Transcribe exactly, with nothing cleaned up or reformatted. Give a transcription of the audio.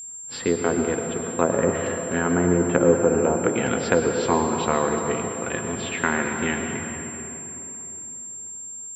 See if I can get it to play. Now I may need to open it up again. It said the song is already being played. Let's try it again.